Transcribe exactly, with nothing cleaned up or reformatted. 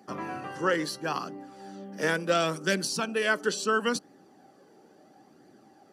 Praise God. And uh, then Sunday after service,